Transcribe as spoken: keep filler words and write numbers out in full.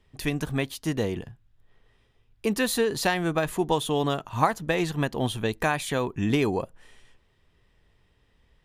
twintig met je te delen. Intussen zijn we bij Voetbalzone hard bezig met onze W K-show Leeuwen.